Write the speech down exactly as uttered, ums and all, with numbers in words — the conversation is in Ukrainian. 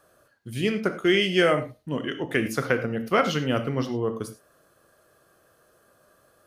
Він такий, ну, окей, це хай там як твердження, а ти, можливо, якось